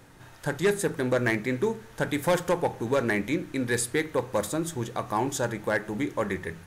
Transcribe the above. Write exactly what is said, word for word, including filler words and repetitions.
thirtieth September nineteen to thirty-first of October nineteen in respect of persons whose accounts are required to be audited.